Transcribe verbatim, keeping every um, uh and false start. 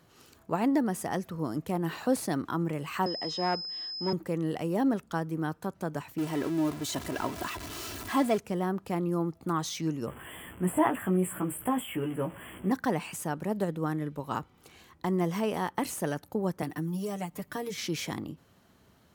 وعندما سألته إن كان حسم أمر الحل أجاب: ممكن الأيام القادمة تتضح فيها الأمور بشكل أوضح. هذا الكلام كان يوم اثني عشر يوليو. مساء الخميس خمسة عشر يوليو نقل حساب رد عدوان البغاة أن الهيئة أرسلت قوة أمنية لاعتقال الشيشاني.